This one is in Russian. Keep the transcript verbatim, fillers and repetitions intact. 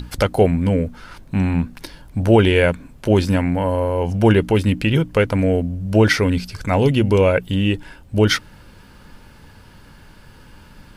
в таком, ну, более позднем, в более поздний период, поэтому больше у них технологий было и больше